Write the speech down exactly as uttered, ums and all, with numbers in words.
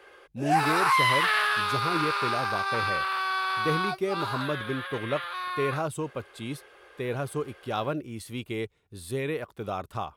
مونگیر شہر جہاں یہ قلعہ واقع ہے، دہلی کے محمد بن تغلق تیرہ سو پنچیس تیرہ سو اکیاون عیسوی کے زیر اقتدار تھا.